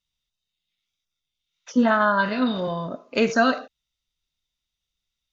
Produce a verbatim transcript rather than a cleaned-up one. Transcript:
Claro, eso